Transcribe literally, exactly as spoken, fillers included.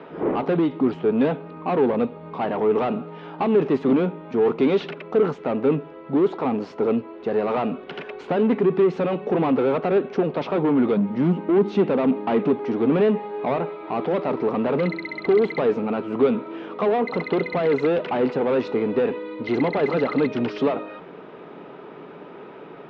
Ата бейт көрсөтөнүнө аруланып кайра коюлган. Анын эртеси күнү Жогорку Кеңеш Кыргызстандын көз карандысыздыгын жарыялаган. Сталиндик репрессиянын курмандыгы катары чоң ташка көмүлгөн жүз отуз жети адам айтылып жүргөнү менен алар атууга тартылгандардын тогуз пайызын гана түзгөн. Калган кырк төрт пайызы айыл чарбада иштегендер, жыйырма пайызга жакыны жумушчулар.